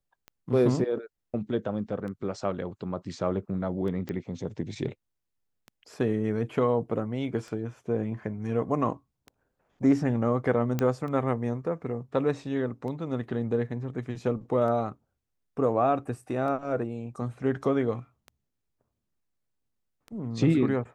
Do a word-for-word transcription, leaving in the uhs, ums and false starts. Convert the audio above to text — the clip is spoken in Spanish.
puede Ujú. ser completamente reemplazable, automatizable con una buena inteligencia artificial. Sí, de hecho, para mí, que soy este ingeniero, bueno, dicen, ¿no? Que realmente va a ser una herramienta, pero tal vez sí llegue el punto en el que la inteligencia artificial pueda probar, testear y construir código. Mm, es Sí, curioso.